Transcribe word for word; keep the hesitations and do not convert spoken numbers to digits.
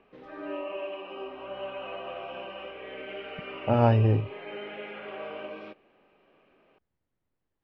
Aïe, aïe.